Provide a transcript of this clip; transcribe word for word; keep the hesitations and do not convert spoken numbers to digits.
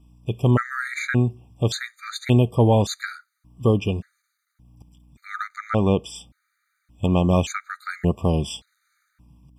The commemoration of Saint Faustina Kowalska, Virgin. Lord, open my lips, and my mouth shall proclaim your praise.